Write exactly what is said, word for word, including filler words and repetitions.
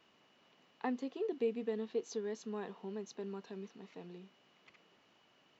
I'm taking the baby benefits to rest more at home and spend more time with my family